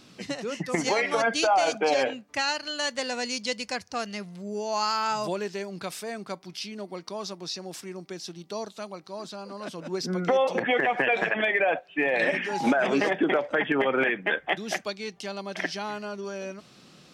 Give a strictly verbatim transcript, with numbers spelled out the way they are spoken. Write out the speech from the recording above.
Tutto siamo dite Giancarla della valigia di cartone. Wow. Volete un caffè, un cappuccino, qualcosa? Possiamo offrire un pezzo di torta, qualcosa? Non lo so, due spaghetti. Doppio caffè per me, grazie. Eh, due Beh, un doppio caffè ci vorrebbe. Due spaghetti alla matriciana, due